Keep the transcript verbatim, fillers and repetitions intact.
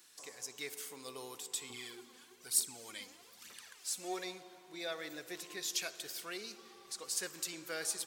As a gift from the Lord to you this morning. This morning we are in Leviticus chapter three. It's got seventeen verses.